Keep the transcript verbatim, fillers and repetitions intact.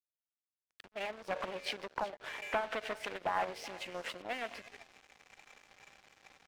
menos acometido com tanta facilidade assim, de movimento,